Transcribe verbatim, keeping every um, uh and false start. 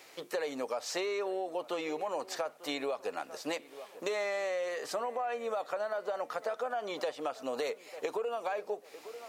言ったらいいのか、西洋語というものを使っているわけなんですね。でその場合には必ずあのカタカナにいたしますので、これが外国